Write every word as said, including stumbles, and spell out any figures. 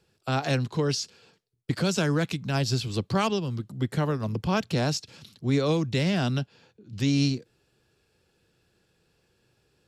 Uh, and of course, because I recognized this was a problem and we covered it on the podcast, we owe Dan the